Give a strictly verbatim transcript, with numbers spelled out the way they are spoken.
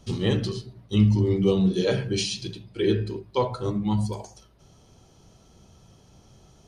instrumentos, incluindo uma mulher vestida de preto tocando uma flauta.